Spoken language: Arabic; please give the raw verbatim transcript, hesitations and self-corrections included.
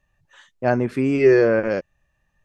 يعني في